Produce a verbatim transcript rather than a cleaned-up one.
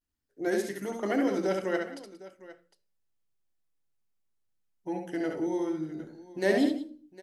ناقص لي كلو كمان ولا ده آخر واحد؟ ممكن أقول ناني.